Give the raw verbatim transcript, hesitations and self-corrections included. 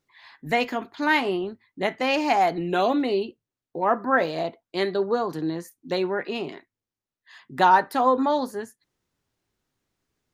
They complained that they had no meat or bread in the wilderness they were in. God told Moses